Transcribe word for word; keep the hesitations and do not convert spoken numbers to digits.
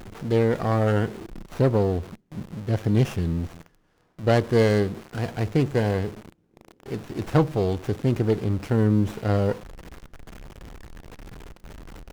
there are several definitions, but uh, I, I think uh, it's, it's helpful to think of it in terms uh,